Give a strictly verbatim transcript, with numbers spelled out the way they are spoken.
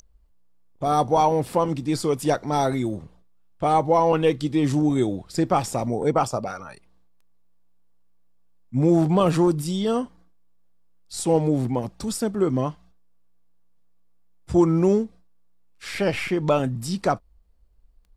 par rapport à une femme qui te sorti avec mari ou, par rapport à un nèg qui te joué ou, c'est pas ça, moi, et pas ça balaye. Mouvement jodi, son mouvement tout simplement pour nous chercher bandit cap